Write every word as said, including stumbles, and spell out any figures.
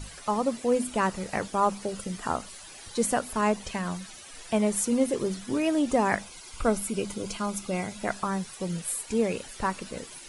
All the boys gathered at Rob Fulton's house, just outside town, and as soon as it was really dark, proceeded to the town square, their arms full of mysterious packages.